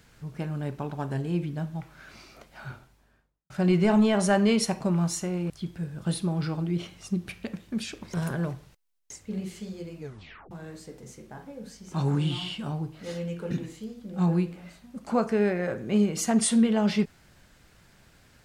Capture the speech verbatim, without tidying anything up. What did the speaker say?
auquel on n'avait pas le droit d'aller, évidemment. Enfin, les dernières années, ça commençait un petit peu. Heureusement, aujourd'hui, ce n'est plus la même chose. Ah non. Et les filles et les gars, euh, c'était séparé aussi. Ah oui, ah oui. Il y avait une école de filles. Ah oui. Quoique, mais ça ne se mélangeait pas.